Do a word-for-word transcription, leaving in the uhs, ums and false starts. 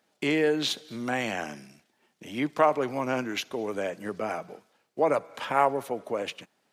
is man? Now, you probably want to underscore that in your Bible. What a powerful question.